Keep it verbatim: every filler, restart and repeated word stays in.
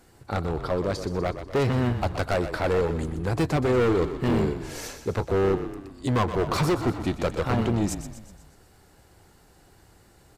あの顔出してもらって、うん、あったかいカレーをみんなで食べようよっていう、うん、やっぱこう今こう家族って言ったって本当に、はい